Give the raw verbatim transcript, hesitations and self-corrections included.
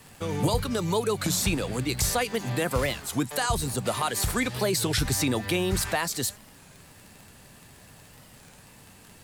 Welcome to Moto Casino, where the excitement never ends, with thousands of the hottest free-to-play social casino games, fastest